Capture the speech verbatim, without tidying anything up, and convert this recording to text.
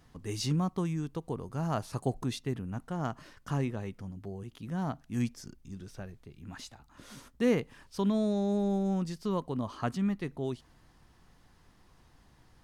出島というところが鎖国している中、海外との貿易が唯一許されていました。でその実はこの初めてこう